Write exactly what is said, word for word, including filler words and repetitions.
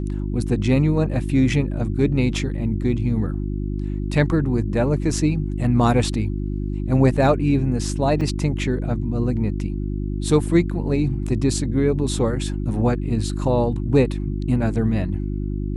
was the genuine effusion of good nature and good humor, tempered with delicacy and modesty, and without even the slightest tincture of malignity. So frequently the disagreeable source of what is called wit in other men.